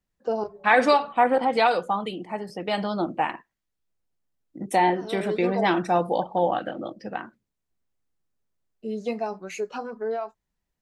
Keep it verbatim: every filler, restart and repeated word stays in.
的，还是说还是说他只要有房顶，他就随便都能带？咱就是呃，比如说应该像招博后啊等等，对吧？应该不是，他们不是要